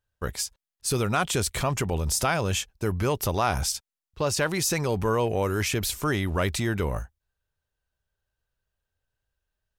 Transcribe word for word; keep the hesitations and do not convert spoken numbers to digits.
So they're not just comfortable and stylish, they're built to last. Plus, every single Burrow order ships free right to your door.